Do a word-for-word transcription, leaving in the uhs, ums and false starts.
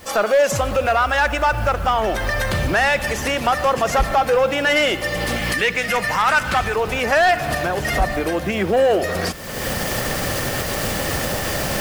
सर्वे संतु निरामया की बात करता हूं। मैं किसी मत और मजहब का विरोधी नहीं, लेकिन जो भारत का विरोधी है मैं उसका विरोधी हूं।